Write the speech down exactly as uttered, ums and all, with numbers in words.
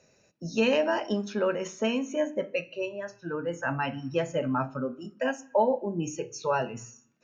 Lleva inflorescencias de pequeñas flores amarillas hermafroditas o unisexuales.